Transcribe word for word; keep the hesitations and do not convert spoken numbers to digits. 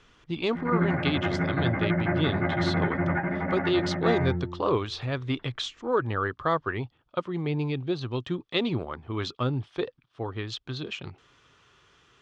The emperor engages them and they begin to sew with them, but they explain that the clothes have the extraordinary property of remaining invisible to anyone who is unfit for his position.